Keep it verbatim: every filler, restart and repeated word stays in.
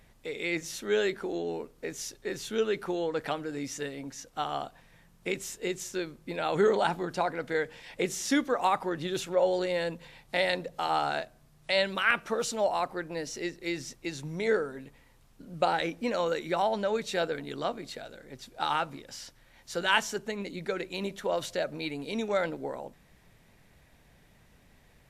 It's really cool. It's it's really cool to come to these things. Uh, it's it's the you know we were laughing, we were talking up here. It's super awkward. You just roll in, and uh, and my personal awkwardness is is is mirrored by you know that y'all know each other and you love each other. It's obvious. So that's the thing that you go to any twelve-step meeting anywhere in the world.